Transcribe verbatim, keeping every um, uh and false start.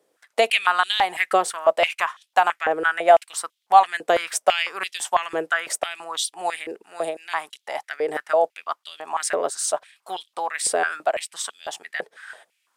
tekemällä näin he kasvavat ehkä tänä päivänä ne jatkossa valmentajiksi tai yritysvalmentajiksi tai muihin, muihin näihinkin tehtäviin, että he oppivat toimimaan sellaisessa kulttuurissa ja ympäristössä myös, miten,